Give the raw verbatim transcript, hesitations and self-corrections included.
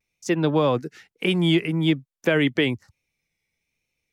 in the world, in you, in your very being.